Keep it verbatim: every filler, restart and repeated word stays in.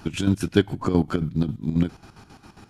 Кажете те, когато